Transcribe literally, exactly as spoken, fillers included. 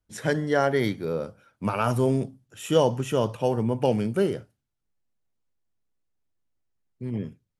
参加这个马拉松需要不需要掏什么报名费呀？嗯。